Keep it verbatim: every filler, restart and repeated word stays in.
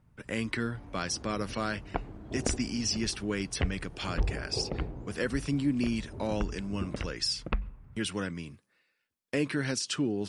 Anchor by Spotify. It's the easiest way to make a podcast with everything you need all in one place. Here's what I mean. Anchor has tools